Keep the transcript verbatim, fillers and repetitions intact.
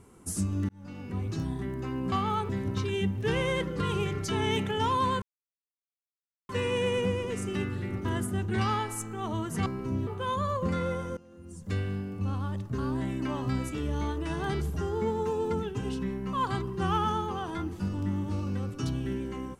She bid me take love easy as the grass grows on the woods. But I was young and foolish, and now I'm full of tears.